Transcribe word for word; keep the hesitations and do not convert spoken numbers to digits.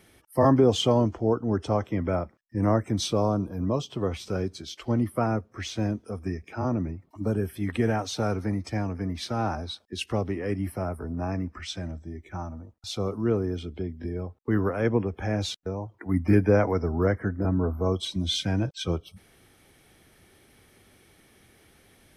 Farm Bill is so important. We're talking about in Arkansas and, and most of our states, it's twenty-five percent of the economy. But if you get outside of any town of any size, it's probably eighty-five or ninety percent of the economy. So it really is a big deal. We were able to pass a bill. We did that with a record number of votes in the Senate. So it's